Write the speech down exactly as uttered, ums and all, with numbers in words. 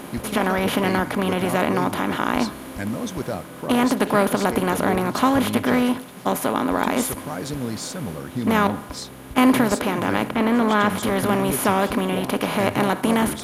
generation in our communities at an all-time high. And those without Christ, and the growth of Latinas earning a college degree, also on the rise. Surprisingly similar human now, enter the pandemic, and in the last years when we saw the community take a hit and Latinas